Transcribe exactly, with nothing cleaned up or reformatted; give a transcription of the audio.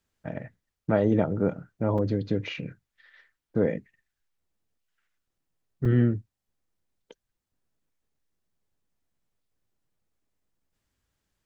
哎，买一两个，然后就就吃。对，嗯，